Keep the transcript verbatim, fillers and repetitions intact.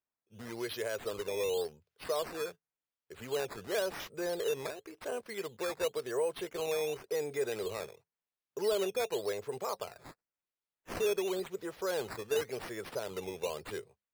Do you wish you had something a little saucier? If you answered yes, then it might be time for you to break up with your old chicken wings and get a new honey. Lemon pepper wing from Popeyes. Share the wings with your friends so they can see it's time to move on too.